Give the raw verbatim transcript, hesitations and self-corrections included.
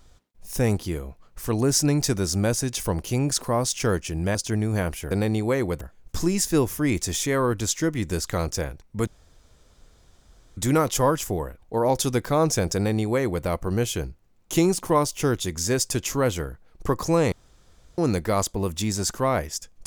Thank you for listening to this message from King's Cross Church in Master, New Hampshire. In any way with her, please feel free to share or distribute this content, but do not charge for it or alter the content in any way without permission. King's Cross Church exists to treasure, proclaim, and the gospel of Jesus Christ.